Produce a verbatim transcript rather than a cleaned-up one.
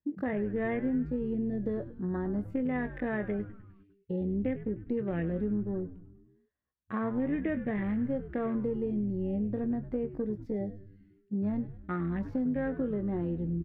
കൈകാര്യം ചെയ്യുന്നത് മനസ്സിലാക്കാതെ എൻ്റെ കുട്ടി വളരുമ്പോൾ അവരുടെ ബാങ്ക് അക്കൗണ്ടിലെ നിയന്ത്രണത്തെക്കുറിച്ച് ഞാൻ ആശങ്കാകുലനായിരുന്നു.